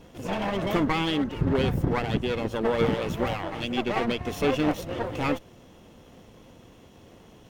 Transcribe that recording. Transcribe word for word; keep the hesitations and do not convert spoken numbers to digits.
combined with what I did as a lawyer as well. I needed to make decisions.